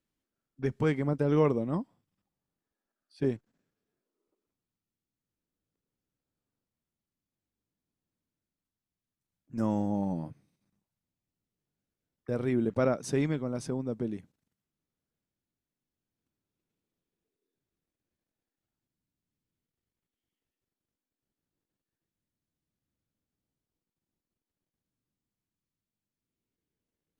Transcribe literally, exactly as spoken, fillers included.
Después de que mate al gordo, ¿no? Sí. No. Terrible. Para, seguime con la segunda peli.